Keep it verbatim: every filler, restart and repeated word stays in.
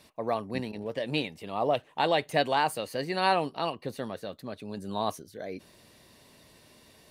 around winning and what that means. You know, I like I like Ted Lasso says, you know, I don't I don't concern myself too much in wins and losses, right?